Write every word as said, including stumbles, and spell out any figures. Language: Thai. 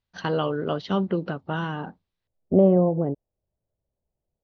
ค่ะเราเราชอบดูแบบว่าแนวเหมือน